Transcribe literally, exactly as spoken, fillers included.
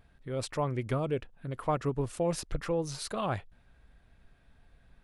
You are strongly guarded, and a quadruple force patrols the sky.